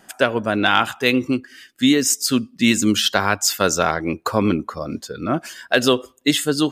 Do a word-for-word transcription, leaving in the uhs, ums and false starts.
darüber nachdenken, wie es zu diesem Staatsversagen kommen konnte. Ne? Also ich versuche